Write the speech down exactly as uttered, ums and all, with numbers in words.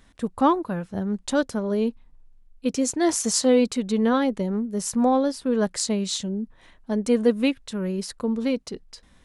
To conquer them totally, it is necessary to deny them the smallest relaxation until the victory is completed.